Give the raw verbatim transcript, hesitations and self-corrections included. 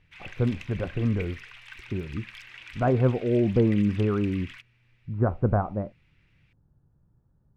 since the Defenders series, they have all been very just about that